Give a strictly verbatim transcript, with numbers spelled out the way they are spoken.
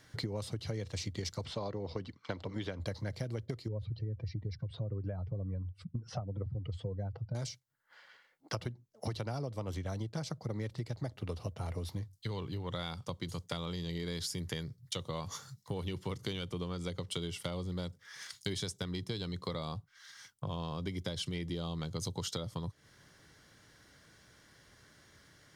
Tök jó az, hogyha értesítést kapsz arról, hogy nem tudom, üzentek neked, vagy tök jó az, hogyha értesítést kapsz arról, hogy leállt valamilyen számodra fontos szolgáltatás. Tehát, hogy, hogyha nálad van az irányítás, akkor a mértéket meg tudod határozni. Jól, jól rá tapintottál a lényegére, és szintén csak a Core Newport könyvet tudom ezzel kapcsolatban is felhozni, mert ő is ezt említi, hogy amikor a, a digitális média, meg az okostelefonok